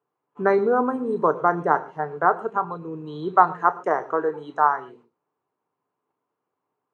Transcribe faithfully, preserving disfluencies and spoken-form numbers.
ในเมื่อไม่มีบทบัญญัติแห่งรัฐธรรมนูญนี้บังคับแก่กรณีใด